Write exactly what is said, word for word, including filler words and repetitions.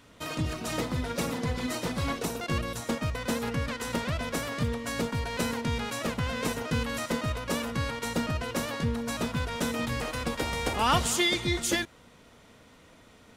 Akşi geçer